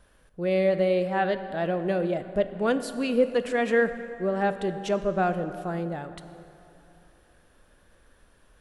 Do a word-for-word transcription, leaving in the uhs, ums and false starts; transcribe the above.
Where they have it, I don't know yet, but once we hit the treasure, we'll have to jump about and find out.